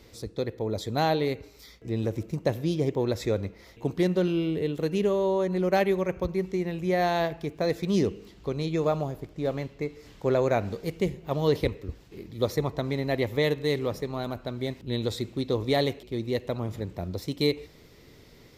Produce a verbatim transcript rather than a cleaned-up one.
sectores poblacionales, en las distintas villas y poblaciones, cumpliendo el, el retiro en el horario correspondiente y en el día que está definido. Con ello vamos efectivamente colaborando. Este es a modo de ejemplo. Lo hacemos también en áreas verdes, lo hacemos además también en los circuitos viales que hoy día estamos enfrentando. Así que